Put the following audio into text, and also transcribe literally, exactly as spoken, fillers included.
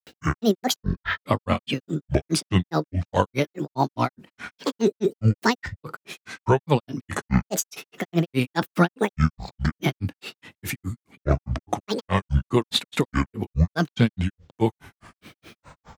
Any books around you, Barnes and Noble, Target, and Walmart. Find a book, Brooklyn. It's going to be up front. Like, and if you want a book, go to the store. I'll send you a book.